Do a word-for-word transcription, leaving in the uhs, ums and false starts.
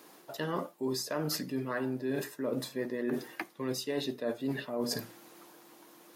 Il appartient aux Samtgemeinde Flottwedel, dont le siège est à Wienhausen.